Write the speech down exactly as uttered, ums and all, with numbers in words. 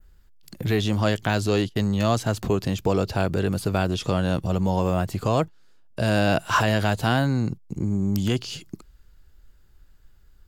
رژیم های غذایی که نیاز هست پروتئینش بالاتر بره مثل ورزشکاران حالا مقاومتی کار، حقیقتاً یک